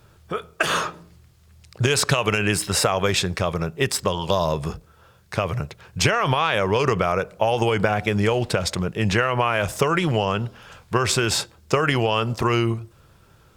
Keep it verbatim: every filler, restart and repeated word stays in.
This covenant is the salvation covenant. It's the love covenant. Jeremiah wrote about it all the way back in the Old Testament. In Jeremiah thirty-one, verses thirty-one through